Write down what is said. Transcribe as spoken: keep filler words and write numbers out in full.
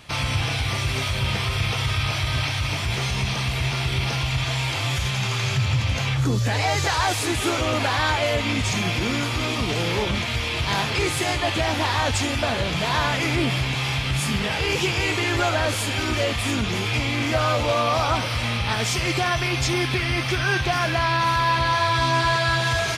答え出すその前に自分を愛せなきゃ始まらない辛い日々を忘れずにいよう明日導くから